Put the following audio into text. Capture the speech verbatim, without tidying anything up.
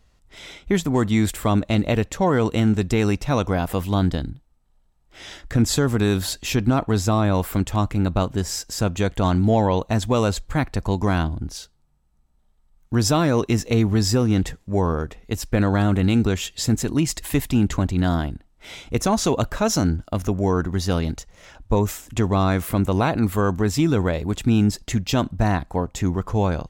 Here's the word used from an editorial in the Daily Telegraph of London. Conservatives should not resile from talking about this subject on moral as well as practical grounds. Resile is a resilient word. It's been around in English since at least fifteen twenty-nine. It's also a cousin of the word resilient. Both derive from the Latin verb resilere, which means to jump back or to recoil.